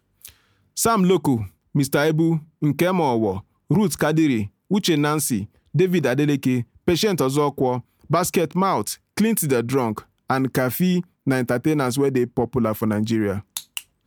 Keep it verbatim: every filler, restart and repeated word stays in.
Sam Loco, Mister Ebu, Nkem Owo, Ruth Kadiri, Uche Nancy, David Adeleke, Patient Ozokwo, Basket Mouth, Clint the Drunk, and Kafi na entertainers where they popular for Nigeria.